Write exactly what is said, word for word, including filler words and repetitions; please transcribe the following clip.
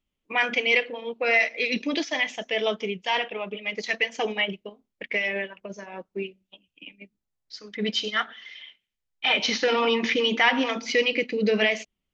mantenere comunque, il punto sta nel saperla utilizzare probabilmente, cioè pensa a un medico, perché è la cosa a cui mi, mi sono più vicina, eh, ci sono un'infinità di nozioni che tu dovresti